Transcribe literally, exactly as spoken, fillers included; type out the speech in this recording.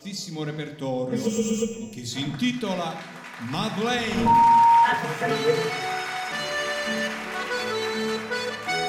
vastissimo repertorio che si intitola Madeleine.